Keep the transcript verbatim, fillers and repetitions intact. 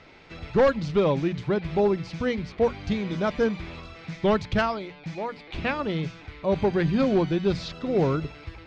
Gordonsville leads Red Bowling Springs fourteen to nothing. Lawrence County, Lawrence County up over Hillwood, they just scored